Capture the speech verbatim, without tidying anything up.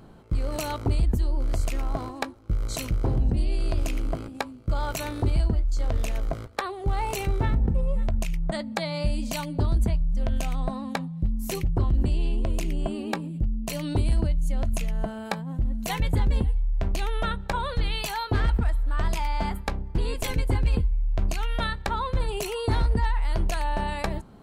You help me to be strong. Shoot for me, cover me with your love. I'm waiting right here. The days young don't take too long. Soup for me, fill me with your touch. Tell me, tell me, you're my only, you're my first, my last. Me, tell me, tell me, you're my only, younger and thirst.